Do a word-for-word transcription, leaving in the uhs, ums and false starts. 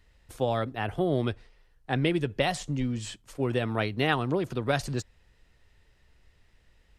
far at home. And maybe the best news for them right now, and really for the rest of this